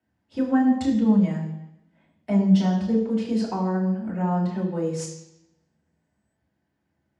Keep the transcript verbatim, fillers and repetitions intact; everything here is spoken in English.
He went to Dunya and gently put his arm round her waist.